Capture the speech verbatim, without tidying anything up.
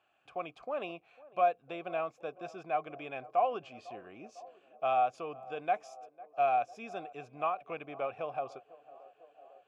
twenty twenty, but they've announced that this is now going to be an anthology series. Uh, so the next uh, season is not going to be about Hill House.